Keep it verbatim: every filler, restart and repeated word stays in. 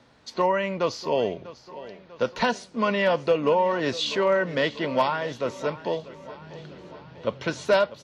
storing the soul. The testimony of the Lord is sure, making wise the simple. The precepts